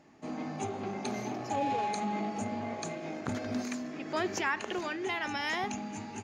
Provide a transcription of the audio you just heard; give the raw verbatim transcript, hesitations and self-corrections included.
இப்போ சாப்டர் ஒன்ல நம்ம